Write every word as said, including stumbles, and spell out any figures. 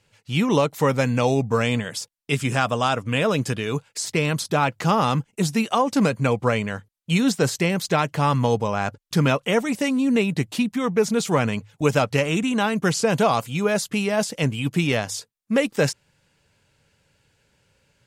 You look for the no-brainers. If you have a lot of mailing to do, Stamps dot com is the ultimate no-brainer. Use the Stamps dot com mobile app to mail everything you need to keep your business running with up to eighty-nine percent off U S P S and U P S. Make the